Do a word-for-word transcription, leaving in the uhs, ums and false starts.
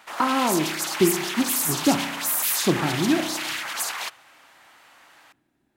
allt det goda som han gör.